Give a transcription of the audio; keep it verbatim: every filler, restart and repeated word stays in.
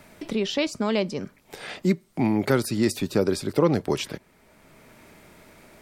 три шесть ноль один. И, кажется, есть ведь адрес электронной почты.